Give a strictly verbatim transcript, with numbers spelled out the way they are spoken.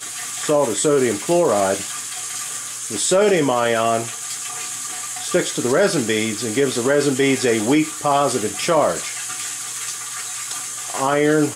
salt of sodium chloride. The sodium ion sticks to the resin beads and gives the resin beads a weak positive charge. Iron